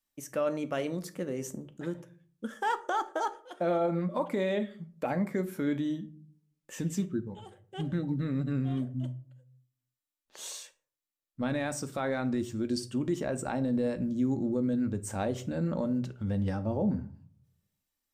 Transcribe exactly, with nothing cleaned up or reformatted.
Ist gar nie bei uns gewesen. Ähm, okay, danke für die Prinzipübung. Meine erste Frage an dich: Würdest du dich als eine der New Women bezeichnen und wenn ja, warum?